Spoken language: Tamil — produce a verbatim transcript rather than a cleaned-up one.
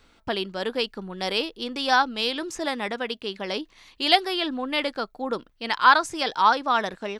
கப்பலின் வருகைக்கு முன்னரே இந்தியா மேலும் சில நடவடிக்கைகளை இலங்கையில் முன்னெடுக்கக்கூடும் என அரசியல் ஆய்வாளர்கள்